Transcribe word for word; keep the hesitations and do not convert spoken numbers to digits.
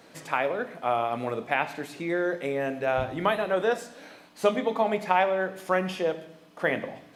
Tyler. Uh, I'm one of the pastors here, and uh, you might not know this. Some people call me Tyler Friendship Crandall.